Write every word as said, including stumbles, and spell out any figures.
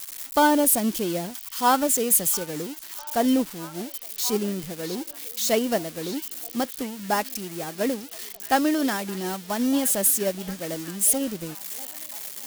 ಅಪಾರ ಸಂಖ್ಯೆಯ ಹಾವಸೆ ಸಸ್ಯಗಳು, ಕಲ್ಲುಹೂವು, ಶಿಲೀಂಧ್ರಗಳು, ಶೈವಲಗಳು ಮತ್ತು ಬ್ಯಾಕ್ಟೀರಿಯಾಗಳು ತಮಿಳುನಾಡಿನ ವನ್ಯ ಸಸ್ಯ ವಿಧಗಳಲ್ಲಿ ಸೇರಿವೆ.